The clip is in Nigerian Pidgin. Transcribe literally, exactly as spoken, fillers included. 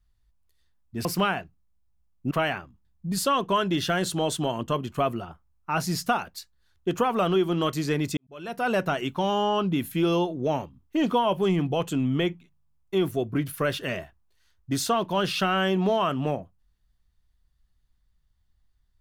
The smile, no try am. The sun come dey shine small small on top the traveler. As e start, the traveler no even notice anything, but later later e come dey feel warm. He come open him button make him for breathe fresh air. The sun come shine more and more.